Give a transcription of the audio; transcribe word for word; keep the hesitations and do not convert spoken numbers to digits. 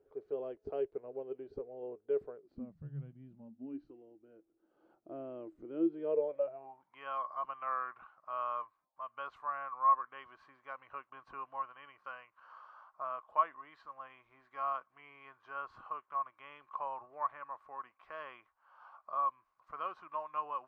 I feel like typing. I wanted to do something a little different, so I figured I'd use my voice a little bit. Uh, for those of y'all don't know, yeah, I'm a nerd. Uh, my best friend, Robert Davis, he's got me hooked into it more than anything. Uh, quite recently, he's got me and Jess hooked on a game called Warhammer forty K. Um, for those who don't know what